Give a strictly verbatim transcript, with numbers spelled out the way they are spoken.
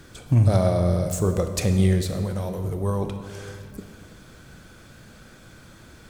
Mm-hmm. Uh, for about ten years, I went all over the world.